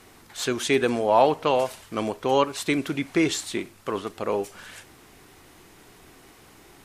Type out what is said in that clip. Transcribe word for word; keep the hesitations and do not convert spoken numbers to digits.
Se usedemo v avto, na motor, s tem tudi pešci pravzaprav